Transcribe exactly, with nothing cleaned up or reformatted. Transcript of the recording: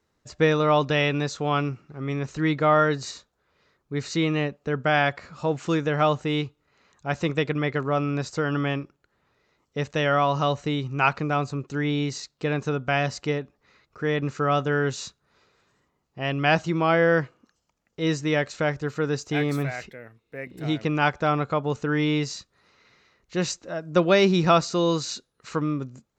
It's Baylor all day in this one. I mean, the three guards, we've seen it. They're back. Hopefully they're healthy. I think they can make a run in this tournament if they are all healthy, knocking down some threes, get into the basket, creating for others. And Matthew Meyer is the X factor for this team. X factor, big time. He can knock down a couple threes. Just uh, the way he hustles from